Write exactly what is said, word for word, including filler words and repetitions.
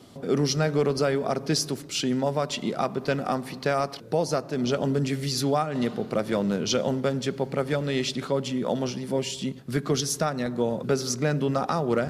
różnego rodzaju artystów przyjmować i aby ten amfiteatr, poza tym, że on będzie wizualnie poprawiony, że on będzie poprawiony, jeśli chodzi o możliwości wykorzystania go bez względu na aurę,